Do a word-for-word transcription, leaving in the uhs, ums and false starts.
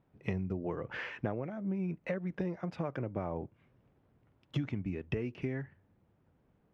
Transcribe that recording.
in the world. Now, when I mean everything, I'm talking about you can be a daycare,